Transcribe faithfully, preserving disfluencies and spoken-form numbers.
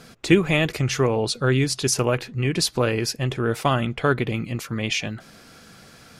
Two hand controls are used to select new displays and to refine targeting information.